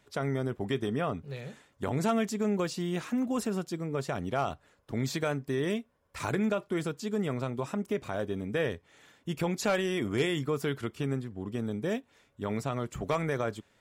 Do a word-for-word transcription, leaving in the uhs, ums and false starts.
장면을 보게 되면 네. 영상을 찍은 것이 한 곳에서 찍은 것이 아니라 동시간대에 다른 각도에서 찍은 영상도 함께 봐야 되는데 이 경찰이 왜 이것을 그렇게 했는지 모르겠는데 영상을 조각내가지고